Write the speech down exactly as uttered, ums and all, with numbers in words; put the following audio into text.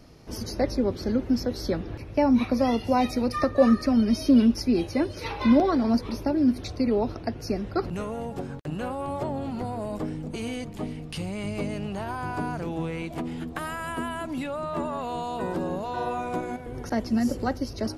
сочетать его абсолютно со всем. Я вам показала платье вот в таком темно-синем цвете, но оно у нас представлено в четырех оттенках. Кстати, на это платье сейчас